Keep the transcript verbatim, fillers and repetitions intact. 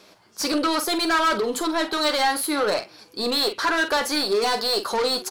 지금도 세미나와 농촌 활동에 대한 수요에 이미 팔월까지 예약이 거의